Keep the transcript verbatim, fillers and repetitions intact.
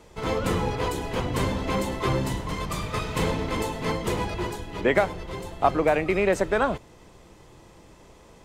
देखा, आप लोग गारंटी नहीं ले सकते ना।